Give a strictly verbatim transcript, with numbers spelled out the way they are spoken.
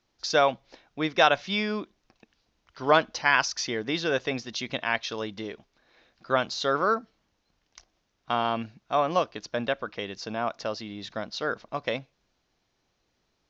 So we've got a few grunt tasks here. These are the things that you can actually do. Grunt server. Um, oh, and look, it's been deprecated, so now it tells you to use grunt serve. Okay.